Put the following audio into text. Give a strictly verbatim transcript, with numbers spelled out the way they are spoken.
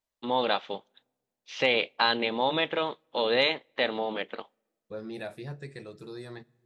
Termógrafo. C, anemómetro o D, termómetro. Pues mira, fíjate que el otro día me